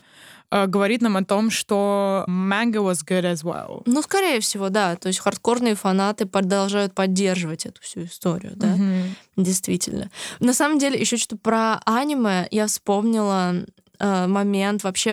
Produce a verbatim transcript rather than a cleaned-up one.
говорит нам о том, что manga was good as well. Ну, скорее всего, да. То есть хардкорные фанаты продолжают поддерживать эту всю историю, да. Mm-hmm. Действительно. На самом деле, еще что-то про аниме я вспомнила момент вообще